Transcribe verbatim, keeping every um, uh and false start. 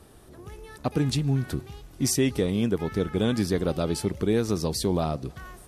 Aprendi muito e sei que ainda vou ter grandes e agradáveis surpresas ao seu lado.